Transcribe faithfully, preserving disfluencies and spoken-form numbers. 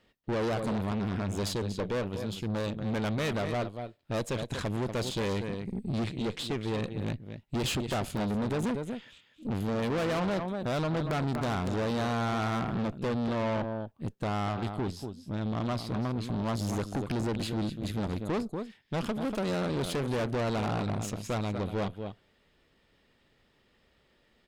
הוא היה כמובן זה שמדבר וזה שמלמד, אבל היה צריך את החברותה שיקשיב וישותף ללימוד הזה. והוא היה עומד, היה לומד בעמידה, זה היה נותן לו את הריכוז. ממש, אמרנו שהוא ממש זקוק לזה בשביל הריכוז, והחברותה היה יושב לידו על הספסל הגבוה.